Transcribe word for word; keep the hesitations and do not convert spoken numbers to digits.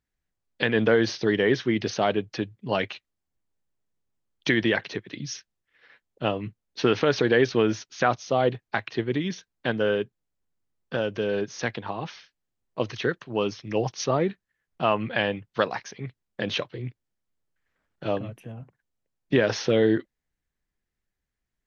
And in those three days, we decided to like do the activities. Um, so the first three days was Southside activities, and the uh, the second half of the trip was Northside, um, and relaxing and shopping. Um, gotcha. Yeah, so